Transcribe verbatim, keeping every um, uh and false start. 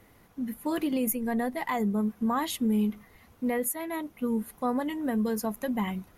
Before releasing another album, Marsh made Nelson and Plouffe permanent members of the band.